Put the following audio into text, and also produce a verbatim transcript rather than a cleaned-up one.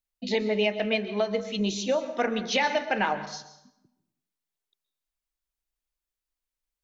immediatament la definició per mitjà de penals.